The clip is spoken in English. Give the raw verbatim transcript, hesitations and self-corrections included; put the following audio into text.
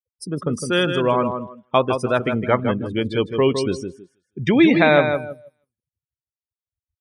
some concerns around how the South African government is going to approach this. Do we have